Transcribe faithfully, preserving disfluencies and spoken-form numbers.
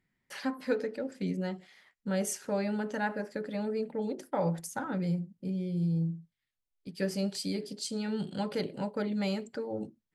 terapeuta que eu fiz, né? Mas foi uma terapeuta que eu criei um vínculo muito forte, sabe? E, e que eu sentia que tinha um, aquele- um acolhimento